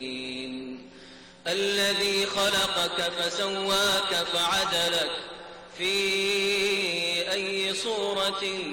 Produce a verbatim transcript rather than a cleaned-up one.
الذي خلقك فسواك فعدلك في أي صورة